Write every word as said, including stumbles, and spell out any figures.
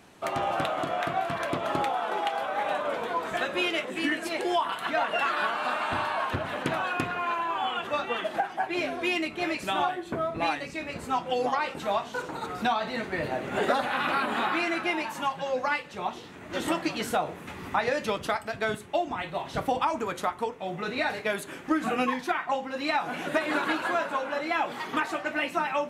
Beat it, beat it again. Being, being a gimmick's no, not, being a gimmick's not all right, Josh. No, I didn't really. Being a gimmick's not all right, Josh. Just look at yourself. I heard your track that goes, oh my gosh. I thought I'll do a track called Oh Bloody Hell. It goes, Bruce on a new track, oh bloody hell. Betty repeats words, oh bloody hell. Mash up the place like oh.